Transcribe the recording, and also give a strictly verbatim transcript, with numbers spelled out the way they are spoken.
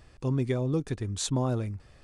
Don Miguel looked at him, smiling.